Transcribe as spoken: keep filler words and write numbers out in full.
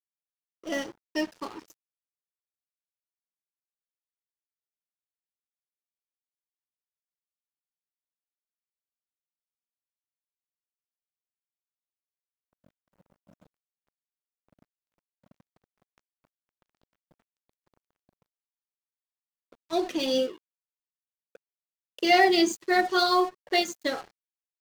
the the cost. Okay, here is purple crystal.